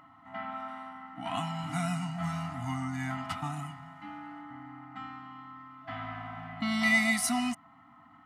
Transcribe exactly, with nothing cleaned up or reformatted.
忘了吻我脸庞，你总